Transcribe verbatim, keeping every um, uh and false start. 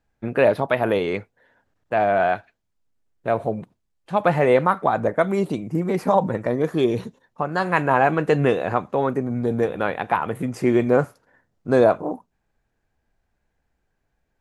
ก็เลยชอบไปทะเลแต่แต่ผมชอบไปทะเลมากกว่าแต่ก็มีสิ่งที่ไม่ชอบเหมือนกันก็คือพอนั่งงานนานแล้วมันจะเหนอะครับตัวมันจะเหนอะๆหน่อยอากาศมันชื้นๆเนอะเหนอะ